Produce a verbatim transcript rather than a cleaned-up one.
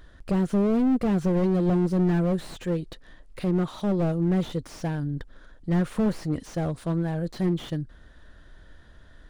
Gathering, gathering along the narrow street came a hollow, measured sound, now forcing itself on their attention.